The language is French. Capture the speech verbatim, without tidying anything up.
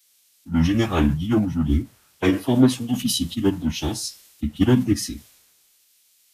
Le général Guillaume Joulet a une formation d'officier pilote de chasse et pilote d'essai.